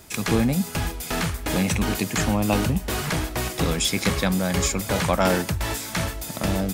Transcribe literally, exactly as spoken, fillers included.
শুরু করে নিই। তো ইনস্টল করতে একটু সময় লাগবে, তো সেক্ষেত্রে আমরা ইনস্টলটা করার